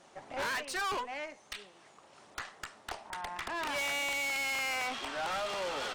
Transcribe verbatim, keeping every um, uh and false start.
¡Achú! ¡Yeah! ¡Cuidado!